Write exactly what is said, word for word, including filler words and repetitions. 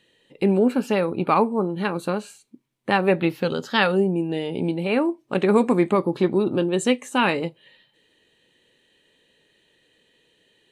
en motorsav i baggrunden her hos os. Der er ved at blive fældet træer ude i min, øh, i min have, og det håber vi på at kunne klippe ud, men hvis ikke, så... Øh,